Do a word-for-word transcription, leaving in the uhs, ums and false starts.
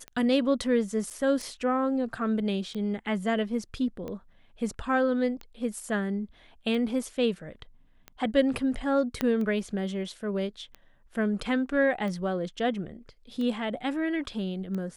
unable to resist so strong a combination as that of his people, his parliament, his son, and his favourite, had been compelled to embrace measures for which, from temper as well as judgment, he had ever entertained a most